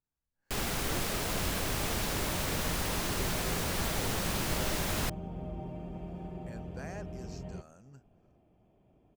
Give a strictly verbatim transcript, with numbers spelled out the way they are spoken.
And that is done